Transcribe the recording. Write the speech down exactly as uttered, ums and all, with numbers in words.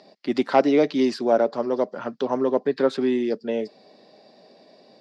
कि दिखा दीजिएगा कि ये इश्यू आ रहा है, तो हम लोग अप हम तो हम लोग अपनी तरफ से भी अपने